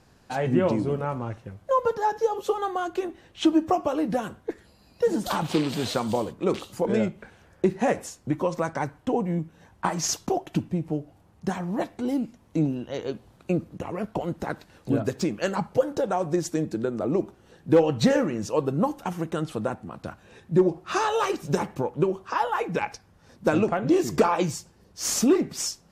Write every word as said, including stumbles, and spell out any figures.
idea of zonal marking. No, but the idea of zonal marking should be properly done. This is absolutely shambolic. Look, for yeah. me, it hurts because, like I told you, I spoke to people directly in, uh, in direct contact with yeah. the team. And I pointed out this thing to them that, look, the Algerians or the North Africans for that matter, they will highlight that. Pro they will highlight that. That, look, these guys sleeps